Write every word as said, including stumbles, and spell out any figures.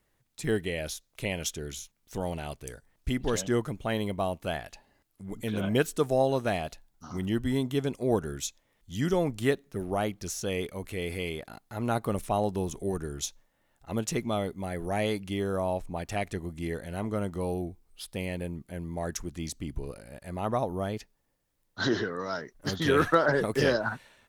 tear gas canisters thrown out there. People okay. are still complaining about that. In okay. the midst of all of that, when you're being given orders, you don't get the right to say, okay, hey, I'm not going to follow those orders. I'm going to take my, my riot gear off, my tactical gear, and I'm going to go stand and, and march with these people. Am I about right? You're right. Okay. You're right. Okay. Yeah.